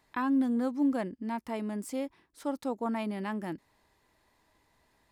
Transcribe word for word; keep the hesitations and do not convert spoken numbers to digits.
आं नोंनो बुंगोन, नाथाय मोनसे सर्त गनायनो नांगोन.